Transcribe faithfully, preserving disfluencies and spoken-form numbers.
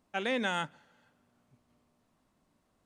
Magdalena